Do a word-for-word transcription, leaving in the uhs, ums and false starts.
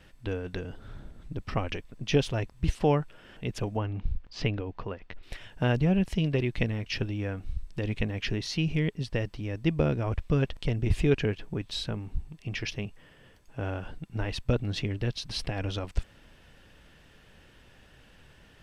the, the, the project. Just like before, it's a one single click. Uh, the other thing that you can actually uh, that you can actually see here is that the uh, debug output can be filtered with some interesting uh, nice buttons here. That's the status of the